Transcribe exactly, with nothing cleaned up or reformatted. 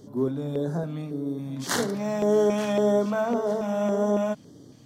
گل همیشه من